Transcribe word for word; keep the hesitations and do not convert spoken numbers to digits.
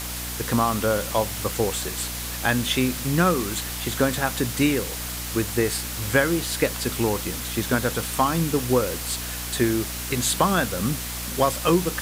the commander of the forces. And she knows she's going to have to deal with this very skeptical audience. She's going to have to find the words to inspire them whilst overcoming